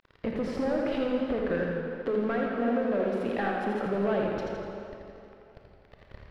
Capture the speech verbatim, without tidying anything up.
If the snow came thicker, they might never notice the absence of the light.